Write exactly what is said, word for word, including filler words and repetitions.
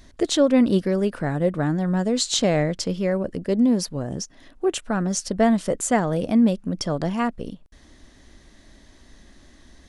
The children eagerly crowded round their mother's chair to hear what the good news was, which promised to benefit Sally and make Matilda happy.